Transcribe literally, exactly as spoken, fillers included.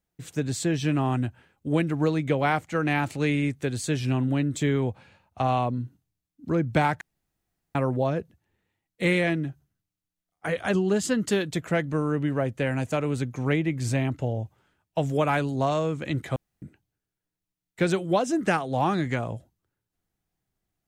the decision on when to really go after an athlete, the decision on when to um, really back no matter what. And I, I listened to, to Craig Berube right there, and I thought it was a great example of what I love in coaching. Because it wasn't that long ago